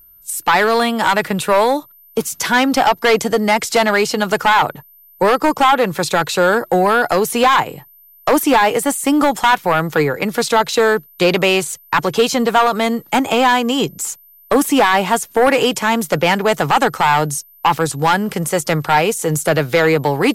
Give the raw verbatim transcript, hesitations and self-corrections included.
Spiraling out of control? It's time to upgrade to the next generation of the cloud. Oracle Cloud Infrastructure, or O C I. O C I is a single platform for your infrastructure, database, application development, and A I needs. O C I has four to eight times the bandwidth of other clouds, offers one consistent price instead of variable